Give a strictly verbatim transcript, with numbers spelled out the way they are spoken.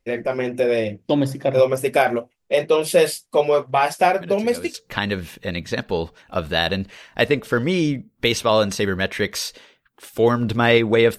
directamente de, de domesticarlo. domesticarlo. Entonces, como va a estar domesticado. It's kind of an example of that. And I think for me, baseball and sabermetrics formed my way of